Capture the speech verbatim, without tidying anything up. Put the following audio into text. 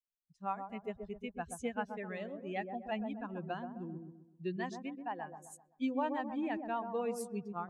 Heart, interprété par Sierra Ferrell et accompagné par le band de Nashville Palace. I Wanna Be a Cowboy Sweetheart.